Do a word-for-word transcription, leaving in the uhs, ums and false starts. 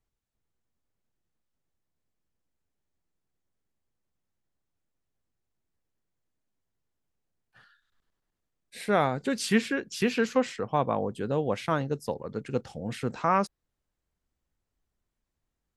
是啊，就其实其实说实话吧，我觉得我上一个走了的这个同事，他